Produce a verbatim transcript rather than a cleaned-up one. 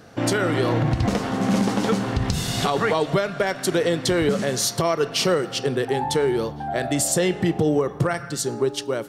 Interior. I, I went back to the interior and started a church in the interior, and these same people were practicing witchcraft.